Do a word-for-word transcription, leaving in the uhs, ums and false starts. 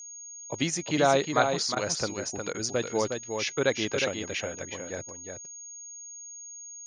A vízi király, a vízi király már hosszú esztendők óta özvegy volt, és öreg édesanyja viselte gondját.